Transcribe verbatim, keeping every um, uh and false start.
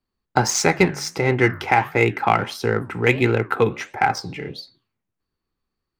A second standard cafe car served regular coach passengers.